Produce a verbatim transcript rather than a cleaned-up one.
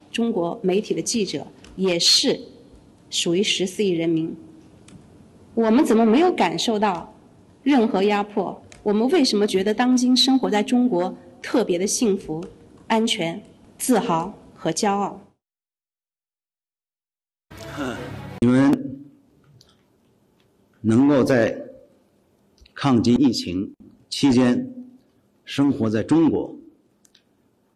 中国媒体的记者也是属于十四亿人民，我们怎么没有感受到任何压迫？我们为什么觉得当今生活在中国特别的幸福、安全、自豪和骄傲？你们能够在抗击疫情期间生活在中国，